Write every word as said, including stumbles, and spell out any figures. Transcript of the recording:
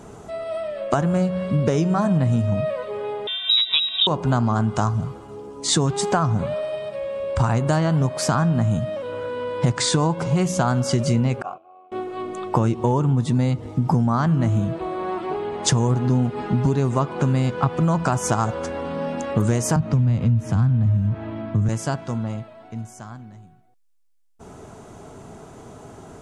पर मैं बेईमान नहीं हूँ, तो अपना मानता हूँ, सोचता हूँ, फायदा या नुकसान नहीं, एक शौक है शान से जीने का, कोई और मुझ में गुमान नहीं। छोड़ दूँ बुरे वक्त में अपनों का साथ, वैसा तो मैं इंसान नहीं, वैसा तो मैं इंसान नहीं।